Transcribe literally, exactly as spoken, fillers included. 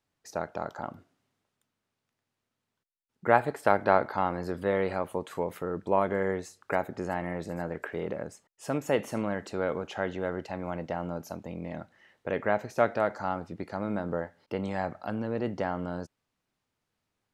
Stock dot com. Graphicstock dot com is a very helpful tool for bloggers, graphic designers, and other creatives. Some sites similar to it will charge you every time you want to download something new. But at Graphicstock dot com, if you become a member, then you have unlimited downloads.